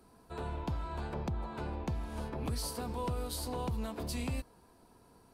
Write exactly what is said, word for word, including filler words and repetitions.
Мы с тобою словно птицы.